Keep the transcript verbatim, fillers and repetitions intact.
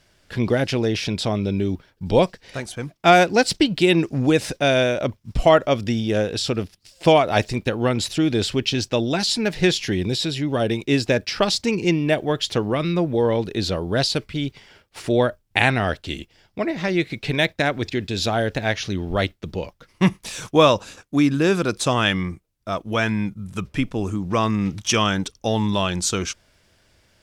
Congratulations on the new book. Thanks, Wim. Uh, let's begin with uh, a part of the uh, sort of thought, I think, that runs through this, which is the lesson of history, and this is you writing, is that trusting in networks to run the world is a recipe for anarchy. I wonder how you could connect that with your desire to actually write the book. Well, we live at a time uh, when the people who run giant online social